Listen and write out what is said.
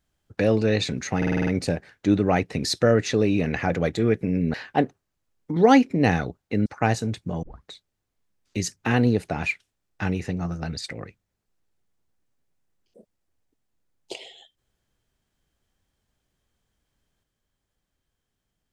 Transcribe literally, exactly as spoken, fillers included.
build it and trying to do the right thing spiritually, and how do I do it? And and right now, in the present moment, is any of that anything other than a story?